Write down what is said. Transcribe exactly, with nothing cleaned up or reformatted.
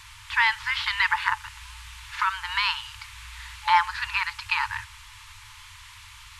Transition never happened from the maid, and we couldn't get it together.